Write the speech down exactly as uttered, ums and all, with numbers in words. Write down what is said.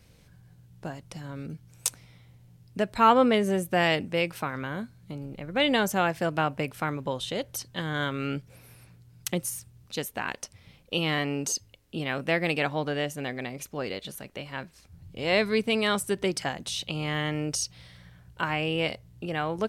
But um, the problem is, is that Big Pharma, and everybody knows how I feel about Big Pharma bullshit. Um, it's just that. And, you know, they're going to get a hold of this and they're going to exploit it just like they have everything else that they touch. And I, you know, look